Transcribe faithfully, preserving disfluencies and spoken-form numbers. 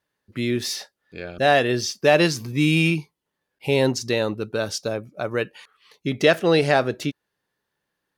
abuse. Yeah. That is that is the hands down the best I've I've read. You definitely have a teacher